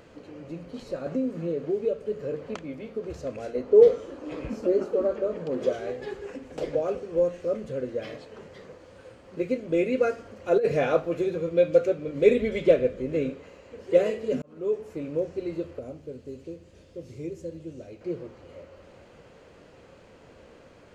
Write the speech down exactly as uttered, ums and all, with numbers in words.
जिनकी शादी हुई है वो भी अपने घर की बीवी को भी संभाले तो स्ट्रेस थोड़ा कम हो जाए और बाल भी बहुत कम झड़ जाए। लेकिन मेरी बात अलग है, आप पूछेंगे तो फिर मैं मतलब मेरी बीवी क्या करती नहीं, क्या है कि हम लोग फिल्मों के लिए जब काम करते थे तो ढेर सारी जो लाइटें होती हैं